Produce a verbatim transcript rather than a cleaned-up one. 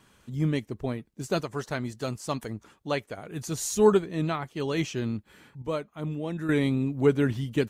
You make the point. It's not the first time he's done something like that. It's a sort of inoculation, but I'm wondering whether he gets